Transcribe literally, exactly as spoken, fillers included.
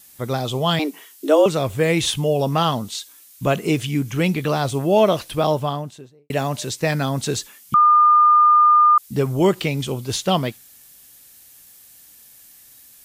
a glass of wine, those are very small amounts. But if you drink a glass of water, twelve ounces, eight ounces, ten ounces, the workings of the stomach